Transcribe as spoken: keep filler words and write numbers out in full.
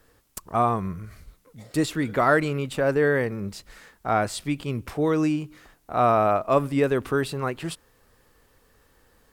um, disregarding each other and uh, speaking poorly uh, of the other person. Like, you're